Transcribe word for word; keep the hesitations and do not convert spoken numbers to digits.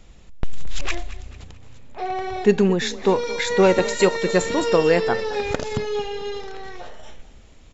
Ты думаешь, что, что это все, кто тебя создал, это?